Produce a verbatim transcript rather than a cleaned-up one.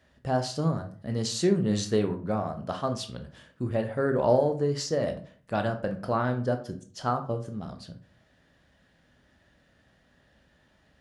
passed on, and as soon as they were gone, the huntsman, who had heard all they said, got up and climbed up to the top of the mountain.